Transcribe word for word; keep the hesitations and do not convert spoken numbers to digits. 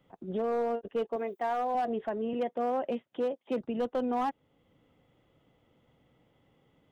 Yo lo que he comentado a mi familia, todo, es que si el piloto no hace